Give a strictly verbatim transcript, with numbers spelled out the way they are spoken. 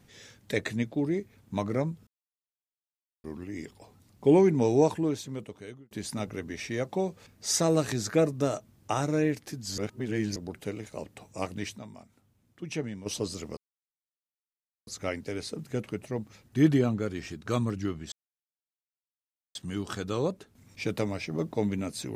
ტექნიკური, მაგრამ იყო. გოლოვინმა უახლოესი მეტოქე ეგვიპტის ნაკრები შეაქო, სალახის გარდა არაერთი რეილზბურთელი ყავთო, აღნიშნა მან. თუ ჩემი მოსაზრება გაინტერესებთ, გეტყვით, რომ დიდი ანგარიშით გამარჯვების მიუხედავად შეთამაშება კომბინაციურ